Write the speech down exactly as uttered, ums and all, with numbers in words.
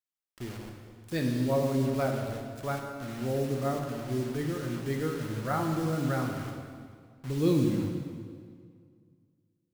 Thin, wallowing bladder, flat and rolled about and grew bigger and bigger and rounder and rounder. Balloon.